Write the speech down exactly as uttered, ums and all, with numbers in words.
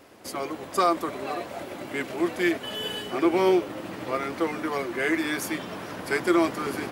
చాలా ఉత్సాహంతో ఉన్నారు. మీ పూర్తి అనుభవం వారంతా ఉండి వాళ్ళని గైడ్ చేసి చైతన్యవంతం చేసి